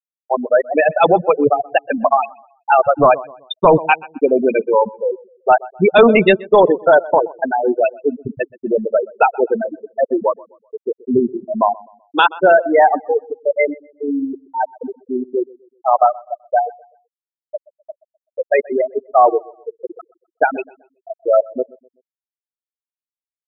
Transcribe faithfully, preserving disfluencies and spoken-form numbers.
on the race. I mean, at one point we were about second behind. I was like, right, Stroll's actually going to win a Grand Prix. Like, he only just scored his first point, and now he's like in contention to win the race. That was amazing. Everyone was just losing their mind. Massa, yeah, unfortunately for him, he had some excuses about that. But basically, yeah, his car was pretty much damaged.